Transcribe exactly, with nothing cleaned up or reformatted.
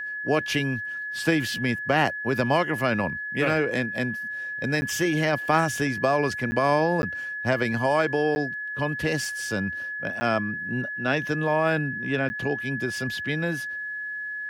watching Steve Smith bat with a microphone on, you right. know, and, and and then see how fast these bowlers can bowl and having high ball contests and um, Nathan Lyon, you know, talking to some spinners.